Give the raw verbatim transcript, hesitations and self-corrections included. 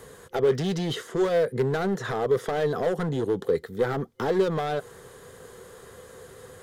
Aber die, die ich vorher genannt habe, fallen auch in die Rubrik. Wir haben alle mal